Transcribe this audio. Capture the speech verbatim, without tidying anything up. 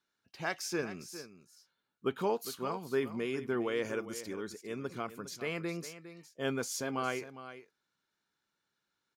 Texans. Texans. The Colts, the Colts, well, they've well, made they've their made way ahead their of the Steelers, of the Steelers in the conference, in the conference standings, standings and the semi, semi